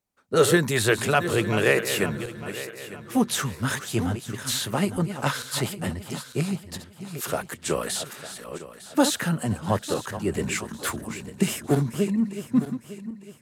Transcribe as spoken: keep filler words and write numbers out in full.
Das sind diese klapprigen Rädchen. Wozu macht jemand mit zweiundachtzig eine Diät? Fragt Joyce. Was kann ein Hotdog dir denn schon tun? Dich umbringen?